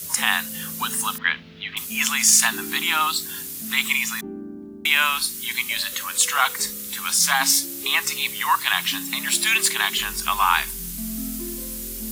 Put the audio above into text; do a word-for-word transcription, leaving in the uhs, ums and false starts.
ten with Flipgrid. You can easily send them videos, they can easily videos, you can use it to instruct, to assess, and to keep your connections and your students' connections alive.